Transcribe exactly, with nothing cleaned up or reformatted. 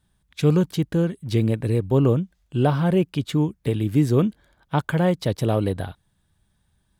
ᱪᱚᱞᱚᱛ ᱪᱤᱛᱟᱹᱨ ᱡᱮᱜᱮᱫ ᱨᱮ ᱵᱚᱞᱚᱱ ᱞᱟᱦᱟᱨᱮ ᱠᱤᱪᱷᱩ ᱴᱮᱞᱤᱵᱷᱤᱥᱚᱱ ᱟᱠᱷᱲᱟᱭ ᱪᱟᱪᱞᱟᱣ ᱞᱮᱫᱟ ᱾